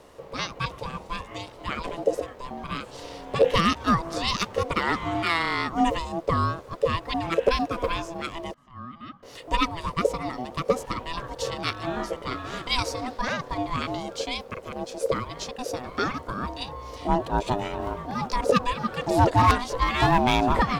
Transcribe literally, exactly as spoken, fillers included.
Nah, perché dal venti settembre? Perché oggi accadrà una, un evento, ok? Quindi una trentatreesima edizione della guida gastronomica tascabile cucina e musica. Io sono qua con due amici, proprio amici storici, che sono Mauro Podi. Un torso bello che tu stai con la scuola.